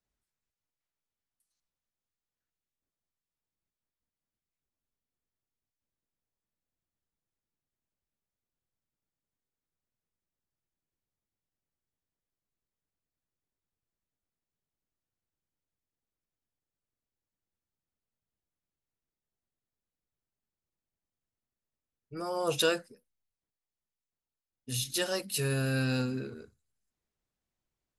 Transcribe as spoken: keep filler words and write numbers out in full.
Non, je dirais que, je dirais que